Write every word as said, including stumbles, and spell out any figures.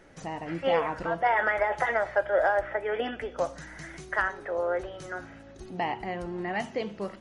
Era in sì, teatro. Vabbè, ma in realtà nello stadio, allo Stadio Olimpico canto l'inno. Beh, è un evento importante.